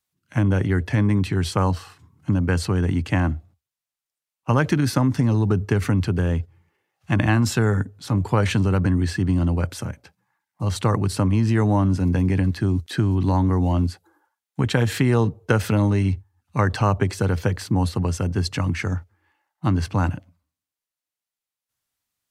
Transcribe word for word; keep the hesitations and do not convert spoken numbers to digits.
and that you're tending to yourself in the best way that you can. I'd like to do something a little bit different today and answer some questions that I've been receiving on the website. I'll start with some easier ones and then get into two longer ones, which I feel definitely are topics that affects most of us at this juncture on this planet.